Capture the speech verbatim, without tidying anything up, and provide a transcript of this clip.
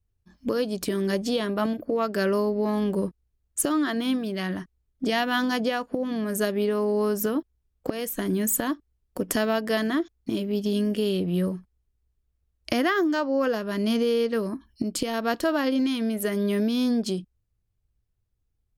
bwe gityo nga giyamba mu kuwagala obwongo, so nga n'emirala gyabanga gya kuwummuza birowoozo, kwesanyusa, kutabagana n'ebiringa ebyo. Era nga bw'olaba ne leero nti abato balina emizannyo mingi.